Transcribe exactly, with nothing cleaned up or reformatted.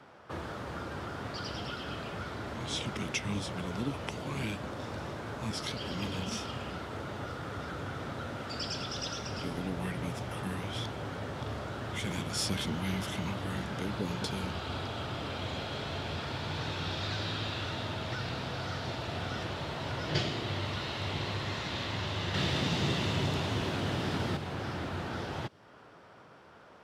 Subway trains have been a little quiet last couple of minutes. I'm a little worried about the cars. Should have had a second wave come over, a big one too.